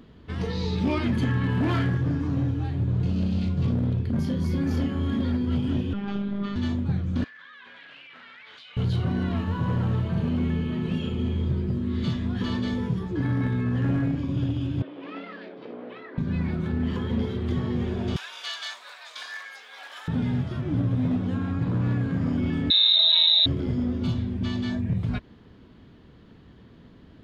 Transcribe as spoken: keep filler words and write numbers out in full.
One, two, one. Consistency, what I need. Treat you right. How did the memory? How did I?